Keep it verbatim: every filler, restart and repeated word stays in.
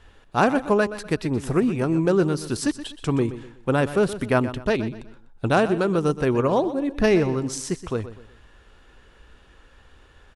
I recollect getting three young milliners to sit to me when I first began to paint, and I remember that they were all very pale and sickly.